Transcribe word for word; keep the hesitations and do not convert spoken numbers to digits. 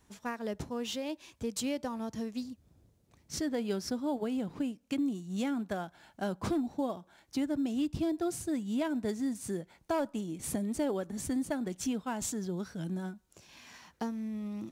voir le projet de Dieu dans notre vie. 是的，有时候我也会跟你一样的呃困惑，觉得每一天都是一样的日子，到底神在我的身上的计划是如何呢？嗯，